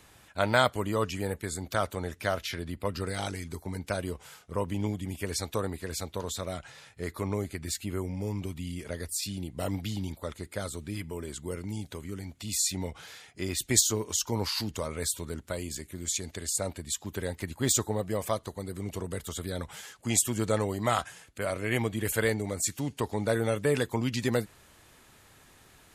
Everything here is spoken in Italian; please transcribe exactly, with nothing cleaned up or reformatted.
A Napoli oggi viene presentato nel carcere di Poggioreale il documentario Robin Hood di Michele Santoro. Michele Santoro sarà eh, con noi, che descrive un mondo di ragazzini, bambini in qualche caso, debole, sguarnito, violentissimo e spesso sconosciuto al resto del paese. Credo sia interessante discutere anche di questo, come abbiamo fatto quando è venuto Roberto Saviano qui in studio da noi. Ma parleremo di referendum anzitutto con Dario Nardella e con Luigi De Magistris.